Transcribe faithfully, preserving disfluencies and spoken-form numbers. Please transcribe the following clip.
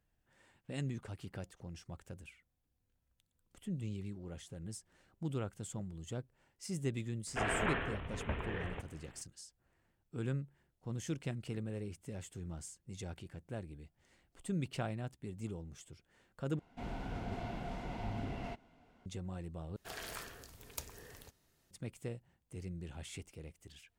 Ve en büyük hakikat konuşmaktadır. Bütün dünyevi uğraşlarınız bu durakta son bulacak. Siz de bir gün size sürekli yaklaşmakta olanı tadacaksınız. Ölüm konuşurken kelimelere ihtiyaç duymaz. Nice hakikatler gibi. Bütün bir kainat bir dil olmuştur. Kadı cemali bağı etmekte derin bir haşyet gerektirir.